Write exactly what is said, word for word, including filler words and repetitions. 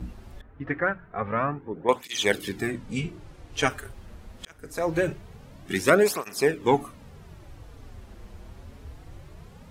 И така Авраам подготви жертвите и чака. Чака цял ден. При зале слънце Бог